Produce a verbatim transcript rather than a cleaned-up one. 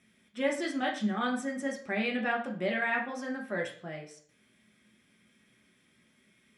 Just as much nonsense as praying about the bitter apples in the first place.